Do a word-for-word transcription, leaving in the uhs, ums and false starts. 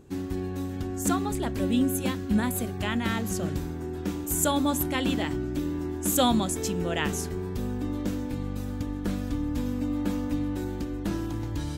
Somos la provincia más cercana al sol. Somos calidad. Somos Chimborazo.